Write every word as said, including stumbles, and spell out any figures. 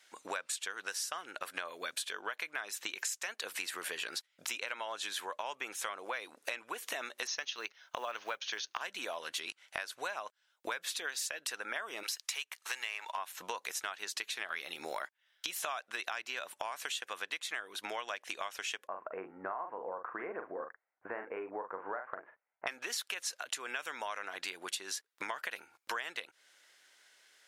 Webster, the son of Noah Webster, recognized the extent of these revisions. The etymologies were all being thrown away, and with them, essentially, a lot of Webster's ideology as well. Webster said to the Merriams, take the name off the book. It's not his dictionary anymore. He thought the idea of authorship of a dictionary was more like the authorship of a novel or a creative work than a work of reference. And this gets to another modern idea, which is marketing, branding.